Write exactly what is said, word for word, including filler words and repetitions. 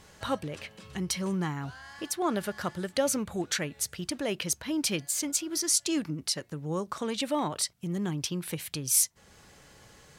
Public until now. It's one of a couple of dozen portraits Peter Blake has painted since he was a student at the Royal College of Art in the nineteen fifties.